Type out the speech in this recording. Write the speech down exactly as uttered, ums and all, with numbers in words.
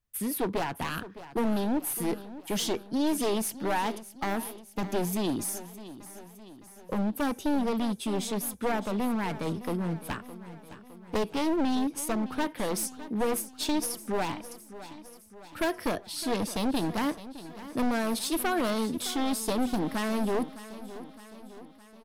词组表达，用名词就是 easy spread of the disease。 我们再听一个例句，是 spread 另外的一个用法。They gave me some crackers with cheese spread. Cracker 是咸饼干，那么西方人吃咸饼干有